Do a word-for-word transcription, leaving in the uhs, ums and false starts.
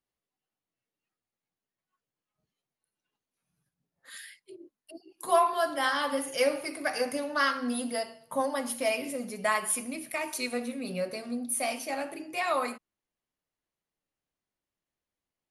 Incomodadas. Eu fico, eu tenho uma amiga com uma diferença de idade significativa de mim. Eu tenho vinte e sete e ela trinta e oito.